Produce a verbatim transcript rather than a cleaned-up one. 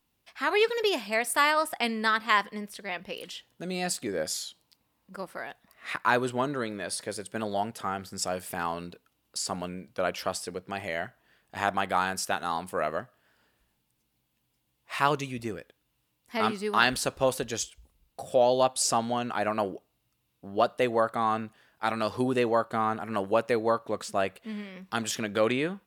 How are you going to be a hairstylist and not have an Instagram page? Let me ask you this. Go for it. I was wondering this because it's been a long time since I've found someone that I trusted with my hair. I had my guy on Staten Island forever. How do you do it? How do I'm, you do it? I'm supposed to just call up someone. I don't know what they work on. I don't know who they work on. I don't know what their work looks like. Mm-hmm. I'm just going to go to you?